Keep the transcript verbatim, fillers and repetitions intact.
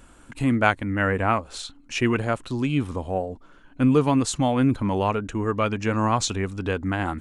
came back and married Alice, she would have to leave the Hall and live on the small income allotted to her by the generosity of the dead man.